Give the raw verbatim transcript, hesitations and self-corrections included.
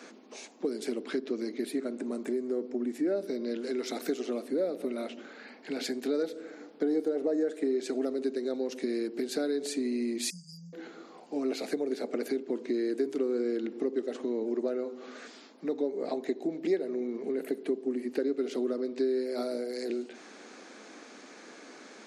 pueden ser objeto de que sigan manteniendo publicidad en, el, en los accesos a la ciudad o en las, en las entradas, pero hay otras vallas que seguramente tengamos que pensar en si, si o las hacemos desaparecer, porque dentro del propio casco urbano, no, aunque cumplieran un, un efecto publicitario, pero seguramente el